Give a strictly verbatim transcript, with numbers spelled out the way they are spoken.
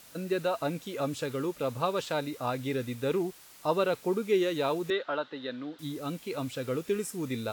ಪಂದ್ಯದ ಅಂಕಿ ಅಂಶಗಳು ಪ್ರಭಾವಶಾಲಿ ಆಗಿರದಿದ್ದರೂ, ಅವರ ಕೊಡುಗೆಯ ಯಾವುದೇ ಅಳತೆಯನ್ನು ಈ ಅಂಕಿ ಅಂಶಗಳು ತಿಳಿಸುವುದಿಲ್ಲ.